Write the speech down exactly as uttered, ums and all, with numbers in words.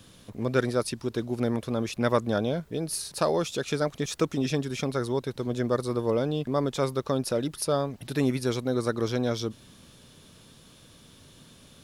modernizacji płyty głównej mam tu na myśli nawadnianie, więc całość jak się zamknie w sto pięćdziesięciu tysiącach złotych, to będziemy bardzo zadowoleni. Mamy czas do końca lipca i tutaj nie widzę żadnego zagrożenia, że